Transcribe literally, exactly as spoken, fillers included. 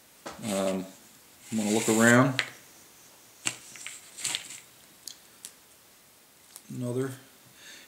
Um, I'm going to look around. Another.